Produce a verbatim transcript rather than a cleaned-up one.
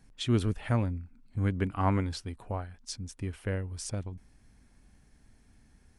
She was with Helen, who had been ominously quiet since the affair was settled.